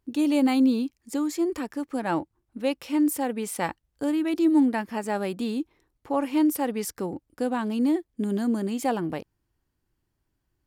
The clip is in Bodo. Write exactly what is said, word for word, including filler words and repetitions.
गेलेनायनि जौसिन थाखोफोराव बेकहैन्ड सार्भिसा ओरैबायदि मुंदांखा जाबाय दि फ'रहेन्ड सार्भिसखौ गोबाङैनो नुनो मोनै जालांबाय।